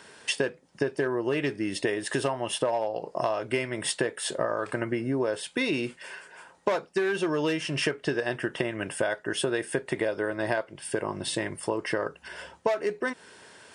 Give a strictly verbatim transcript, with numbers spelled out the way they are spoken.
that that they're related these days, because almost all uh, gaming sticks are going to be U S B, but there is a relationship to the entertainment factor, so they fit together and they happen to fit on the same flowchart. But it brings